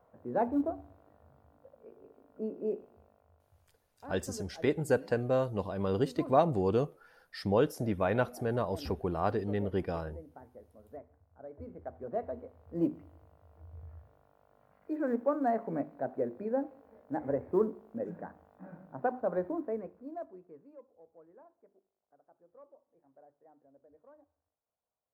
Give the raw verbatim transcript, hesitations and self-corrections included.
Wie sagt ihr so? Als es im späten September noch einmal richtig warm wurde, schmolzen die Weihnachtsmänner aus Schokolade in den Regalen.